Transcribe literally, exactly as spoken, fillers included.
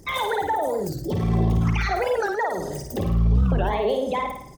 I got one of those. Yeah, I got a ring in my nose. But I ain't got